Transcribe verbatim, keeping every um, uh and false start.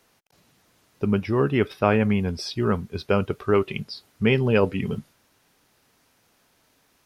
The majority of thiamine in serum is bound to proteins, mainly albumin.